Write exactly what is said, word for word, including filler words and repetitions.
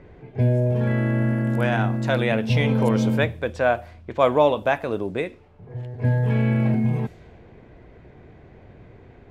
Wow, totally out of tune chorus effect, but uh, if I roll it back a little bit,